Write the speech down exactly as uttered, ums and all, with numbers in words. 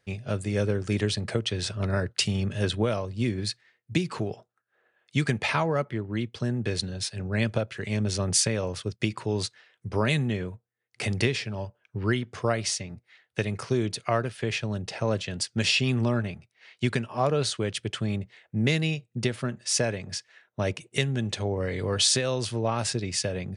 of the other leaders and coaches on our team as well use Be Cool. You can power up your Replin business and ramp up your Amazon sales with Be Cool's brand new conditional repricing that includes artificial intelligence, machine learning. You can auto switch between many different settings like inventory or sales velocity settings